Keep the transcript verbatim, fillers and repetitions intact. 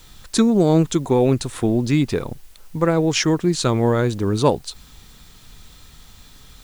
Too long to go into full detail, but I will shortly summarize the results.